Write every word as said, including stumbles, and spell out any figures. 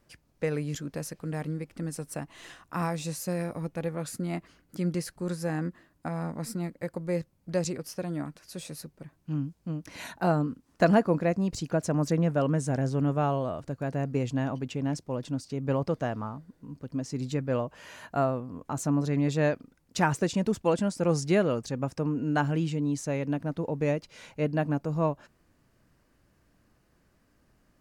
pilířů té sekundární viktimizace a že se ho tady vlastně tím diskurzem a vlastně jakoby daří odstraňovat, což je super. Hmm, hmm. Um, tenhle konkrétní příklad samozřejmě velmi zarezonoval v takové té běžné, obyčejné společnosti. Bylo to téma, pojďme si říct, že bylo. Uh, a samozřejmě, že částečně tu společnost rozdělil, třeba v tom nahlížení se jednak na tu oběť, jednak na toho